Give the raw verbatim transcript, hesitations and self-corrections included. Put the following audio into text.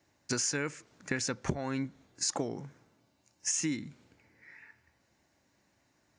the serve, there's a point score. C.